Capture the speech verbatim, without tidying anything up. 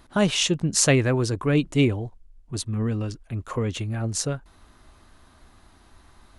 "I shouldn't say there was a great deal," was Marilla's encouraging answer.